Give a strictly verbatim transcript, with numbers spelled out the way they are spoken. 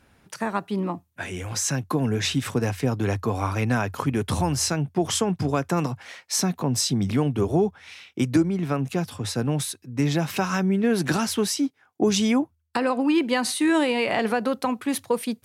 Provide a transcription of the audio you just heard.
très rapidement. Et en cinq ans, le chiffre d'affaires de l'Accor Arena a crû de trente-cinq pour cent pour atteindre cinquante-six millions d'euros. Et deux mille vingt-quatre s'annonce déjà faramineuse grâce aussi au J O. Alors oui, bien sûr, et elle va d'autant plus profiter